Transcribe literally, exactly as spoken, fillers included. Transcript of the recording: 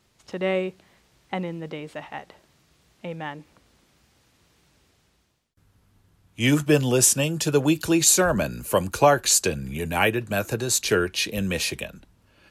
today and in the days ahead. Amen. You've been listening to the weekly sermon from Clarkston United Methodist Church in Michigan.